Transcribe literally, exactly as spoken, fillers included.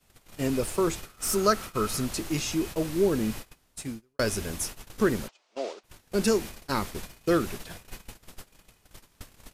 and the first select person to issue a warning to the residents, pretty much ignored, until after the third attack.